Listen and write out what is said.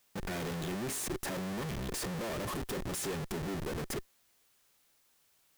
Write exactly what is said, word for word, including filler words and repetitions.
är en remissterminal som bara skickar patienter vidare till